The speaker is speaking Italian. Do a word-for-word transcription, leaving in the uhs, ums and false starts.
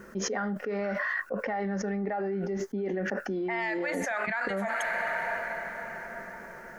dici anche ok, non sono in grado di gestirle, infatti eh, questo è un grande fattore.